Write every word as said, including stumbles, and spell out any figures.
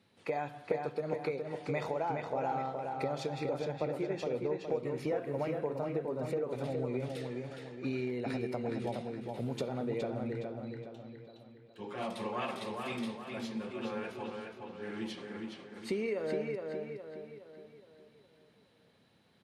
¿Qué aspectos tenemos que mejorar, mejorar para que no sean situaciones parecidas? Y sobre todo potenciar, lo más importante, potenciar lo que hacemos muy bien. Y la gente está muy bien, con muchas ganas de llegar a llegar. Toca probar, probar la asignatura de bicho. Sí, sí.